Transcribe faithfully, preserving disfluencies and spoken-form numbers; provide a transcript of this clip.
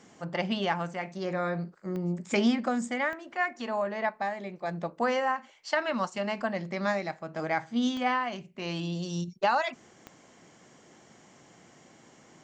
con tres vidas, o sea, quiero mm, seguir con cerámica, quiero volver a pádel en cuanto pueda. Ya me emocioné con el tema de la fotografía, este, y, y ahora